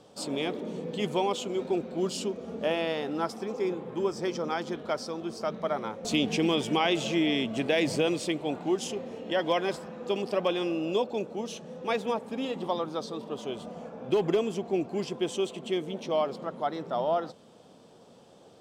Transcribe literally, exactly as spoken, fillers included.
que vão assumir o concurso é, nas trinta e duas regionais de educação do estado do Paraná. Sim, tínhamos mais de, de dez anos sem concurso e agora nós estamos trabalhando no concurso, mas numa tríade de valorização dos professores. Dobramos o concurso de pessoas que tinham vinte horas para quarenta horas.